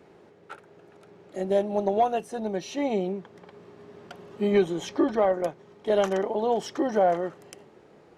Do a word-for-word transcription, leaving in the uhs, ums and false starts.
And then when the one that's in the machine, you use a screwdriver to get under, a little screwdriver,